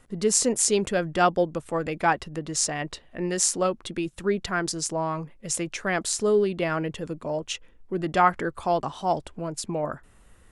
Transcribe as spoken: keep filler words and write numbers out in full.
The distance seemed to have doubled before they got to the descent, and this slope to be three times as long as they tramped slowly down into the gulch, where the doctor called a halt once more.